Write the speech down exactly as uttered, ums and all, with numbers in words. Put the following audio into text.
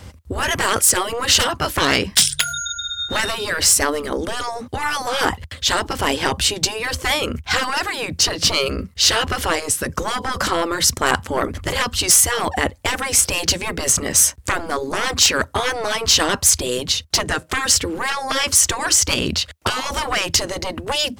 What about selling with Shopify? Whether you're selling a little or a lot, Shopify helps you do your thing, however you cha-ching. Shopify is the global commerce platform that helps you sell at every stage of your business. From the launch your online shop stage to the first real-life store stage, all the way to the did we